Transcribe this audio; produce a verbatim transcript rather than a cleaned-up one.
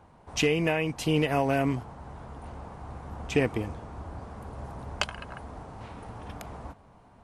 J nineteen L M Champion.